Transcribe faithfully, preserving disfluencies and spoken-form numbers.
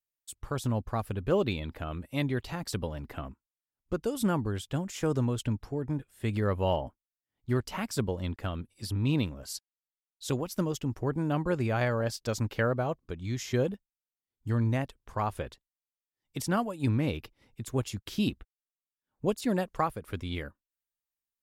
personal profitability income, and your taxable income. But those numbers don't show the most important figure of all. Your taxable income is meaningless. So what's the most important number the I R S doesn't care about, but you should? Your net profit. It's not what you make, it's what you keep. What's your net profit for the year?